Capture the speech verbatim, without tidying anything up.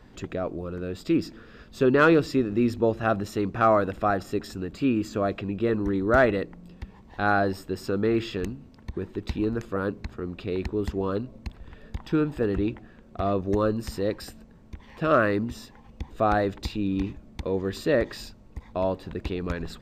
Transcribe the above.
took out one of those t's. So now you'll see that these both have the same power, the five, six, and the t, so I can again rewrite it as the summation with the t in the front from k equals one to infinity of one sixth times five t over six all to the k minus one.